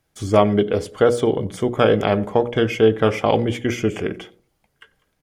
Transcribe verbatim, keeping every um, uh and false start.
Zusammen mit Espresso und Zucker in einem Cocktailshaker schaumig geschüttelt.